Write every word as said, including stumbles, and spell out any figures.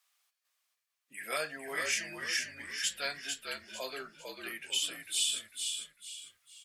Evaluation should be extended to other data sets.